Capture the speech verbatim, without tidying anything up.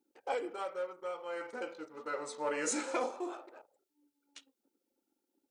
I did not, that was not my intention, but that was funny as hell.